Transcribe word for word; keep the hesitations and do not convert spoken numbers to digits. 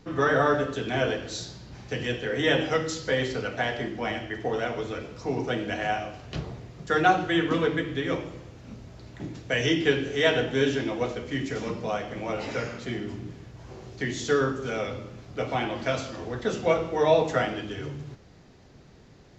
Very hard at genetics to get there. He had hooked space at a packing plant before that was a cool thing to have. Turned out to be a really big deal. But he could, he had a vision of what the future looked like and what it took to, to serve the, the final customer, which is what we're all trying to do.